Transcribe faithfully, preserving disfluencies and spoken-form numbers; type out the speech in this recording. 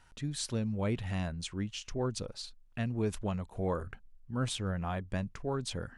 Two slim white hands reached towards us, and with one accord, Mercer and I bent towards her.